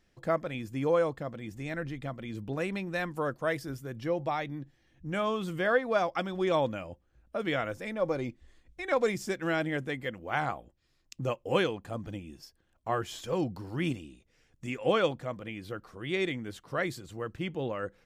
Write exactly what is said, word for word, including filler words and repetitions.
companies, the oil companies, the energy companies, blaming them for a crisis that Joe Biden knows very well. I mean, we all know. Let's be honest. Ain't nobody, ain't nobody sitting around here thinking, wow, the oil companies are so greedy. The oil companies are creating this crisis where people are